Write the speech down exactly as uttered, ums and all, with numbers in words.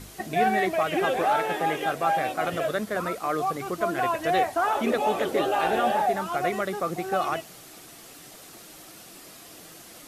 நீர்நிலை பாதுகாப்பு அறக்கட்டளை சார்பாக கடந்த புதன்கிழமை ஆலோசனை கூட்டம் நடைபெற்றது. இந்த கூட்டத்தில் அதிராம்பட்டினம் கடைமடை பகுதிக்கு